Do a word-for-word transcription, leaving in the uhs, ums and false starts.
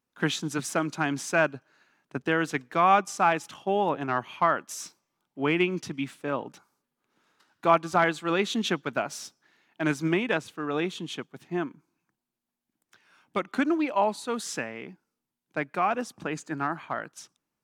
Christians have sometimes said that there is a God-sized hole in our hearts waiting to be filled. God desires relationship with us and has made us for relationship with him. But couldn't we also say that God has placed in our hearts